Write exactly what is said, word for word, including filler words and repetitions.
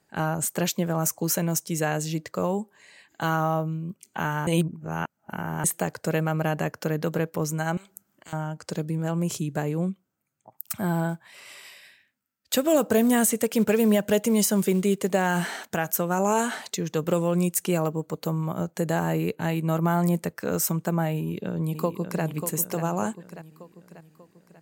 a strašne veľa skúseností, zážitkov a, a, a mesta, ktoré mám rada, ktoré dobre poznám, a ktoré by veľmi chýbajú. A čo bolo pre mňa asi takým prvým, ja predtým, než som v Indii teda pracovala, či už dobrovoľnícky, alebo potom teda aj, aj normálne, tak som tam aj niekoľkokrát vycestovala.